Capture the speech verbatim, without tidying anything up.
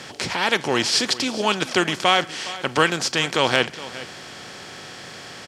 category, sixty-one to thirty-five, and Brendan Stanko had